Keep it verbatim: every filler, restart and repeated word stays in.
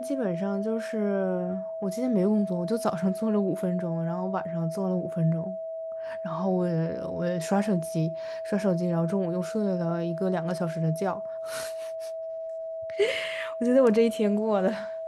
基本上就是我今天没工作，我就早上做了五分钟，然后晚上做了五分钟，然后我也我也刷手机，刷手机，然后中午又睡了一个两个小时的觉。我觉得我这一天过的。